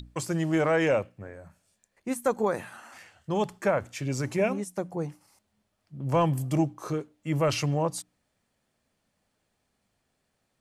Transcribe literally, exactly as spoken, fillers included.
просто невероятные. Есть такой. Ну вот как, через океан? Есть такой. Вам вдруг и вашему отцу